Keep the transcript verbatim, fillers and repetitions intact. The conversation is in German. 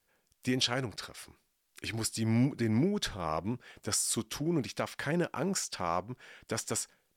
die Entscheidung treffen. Ich muss die, den Mut haben, das zu tun und ich darf keine Angst haben, dass das